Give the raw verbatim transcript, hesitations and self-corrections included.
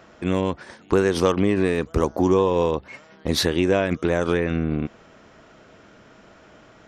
No puedes dormir, eh, procuro enseguida emplear en